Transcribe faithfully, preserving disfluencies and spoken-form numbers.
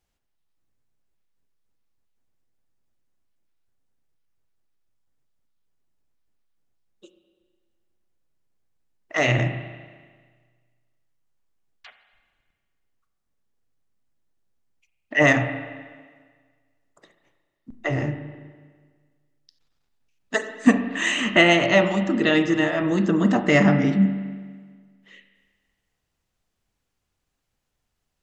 É, é, é. É, é muito grande, né? É muito, muita terra mesmo.